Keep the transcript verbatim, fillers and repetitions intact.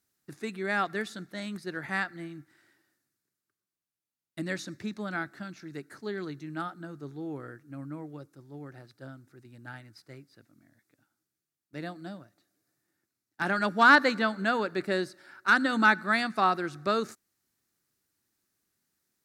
to figure out there's some things that are happening, and there's some people in our country that clearly do not know the Lord, nor know what the Lord has done for the United States of America. They don't know it. I don't know why they don't know it, because I know my grandfathers both